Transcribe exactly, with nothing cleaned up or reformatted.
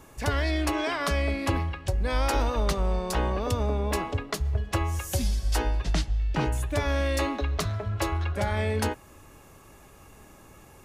timeline. No, see, it's time, time.